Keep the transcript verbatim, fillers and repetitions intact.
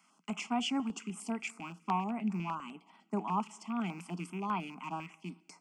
a treasure which we search for far and wide, though oft times it is lying at our feet.